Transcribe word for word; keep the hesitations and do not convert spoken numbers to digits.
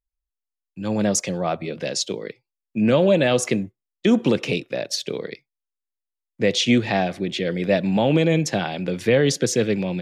no one else can rob you of that story. No one else can duplicate that story that you have with Jeremy, that moment in time, the very specific moment